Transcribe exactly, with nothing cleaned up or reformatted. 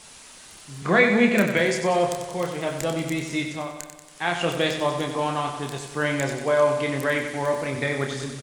Great weekend of baseball. Of course, we have W B C talk. Astros baseball has been going on through the spring as well, getting ready for opening day, which is